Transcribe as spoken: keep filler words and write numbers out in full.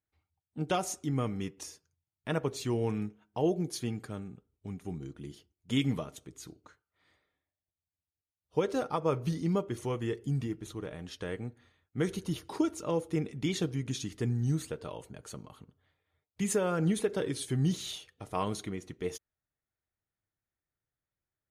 Und das immer mit einer Portion Augenzwinkern und womöglich Gegenwartsbezug. Heute aber, wie immer, bevor wir in die Episode einsteigen, möchte ich dich kurz auf den Déjà-vu-Geschichte-Newsletter aufmerksam machen. Dieser Newsletter ist für mich erfahrungsgemäß die beste